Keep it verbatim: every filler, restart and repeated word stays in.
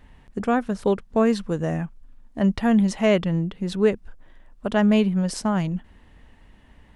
The driver thought boys were there, and turned his head and his whip, but I made him a sign.